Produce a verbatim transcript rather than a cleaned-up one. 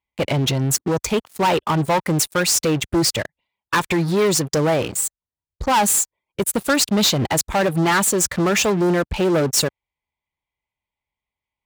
rocket engines will take flight on Vulcan's first stage booster, after years of delays. Plus, it's the first mission as part of NASA's commercial lunar payload service.